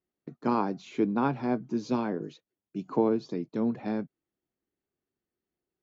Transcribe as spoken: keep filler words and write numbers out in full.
Gods should not have desires because they don't have